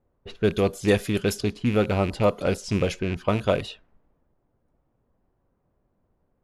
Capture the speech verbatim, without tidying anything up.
wird dort sehr viel restriktiver gehandhabt als zum Beispiel in Frankreich.